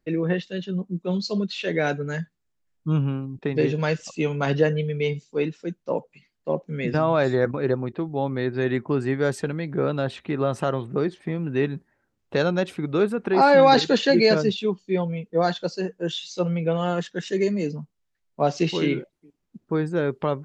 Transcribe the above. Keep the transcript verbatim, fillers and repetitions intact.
Ele, o restante eu não, eu não sou muito chegado, né? Uhum, entendi. Vejo mais filme, mas de anime mesmo foi, ele foi top. Top mesmo. Não, ele é, ele é muito bom mesmo. Ele, inclusive, se eu não me engano, acho que lançaram os dois filmes dele. Até na Netflix, dois ou três Ah, eu filmes acho dele que eu cheguei a explicando. assistir o filme. Eu acho que, eu assi- eu- se eu não me engano, eu acho que eu cheguei mesmo. Eu Pois, assisti. pois é, pra,